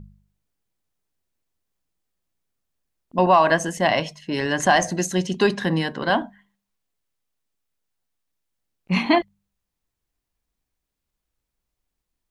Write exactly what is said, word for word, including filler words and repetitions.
Oh wow, das ist ja echt viel. Das heißt, du bist richtig durchtrainiert, oder?